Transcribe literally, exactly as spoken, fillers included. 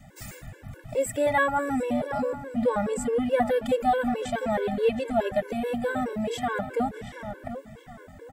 इसके अलावा हमें दुआ में ज़रूर याद रखेगा, हमेशा हमारे लिए भी दुआ करते रहेगा। हमेशा आपको